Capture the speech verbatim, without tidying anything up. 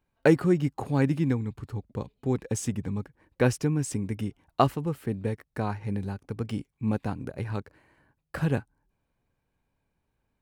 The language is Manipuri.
ꯑꯩꯈꯣꯏꯒꯤ ꯈ꯭ꯋꯥꯏꯗꯒꯤ ꯅꯧꯅ ꯄꯨꯊꯣꯛꯄ ꯄꯣꯠ ꯑꯁꯤꯒꯤꯗꯃꯛ ꯀꯁꯇꯃꯔꯁꯤꯡꯗꯒꯤ ꯑꯐꯕ ꯐꯤꯗꯕꯦꯛ ꯀꯥ ꯍꯦꯟꯅ ꯂꯥꯛꯇꯕꯒꯤ ꯃꯇꯥꯡꯗ ꯑꯩꯍꯥꯛ ꯈꯔ